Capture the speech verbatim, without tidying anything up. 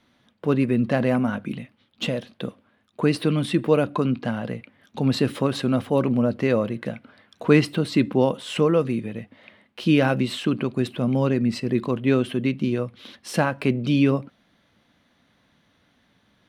può diventare amabile. Certo, questo non si può raccontare come se fosse una formula teorica, questo si può solo vivere. Chi ha vissuto questo amore misericordioso di Dio sa che Dio